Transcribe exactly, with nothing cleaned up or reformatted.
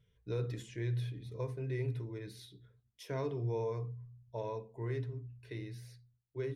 The district is often linked with Childwall or Great Case, which